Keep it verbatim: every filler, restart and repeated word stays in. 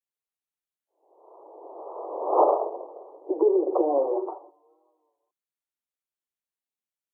Didn't go.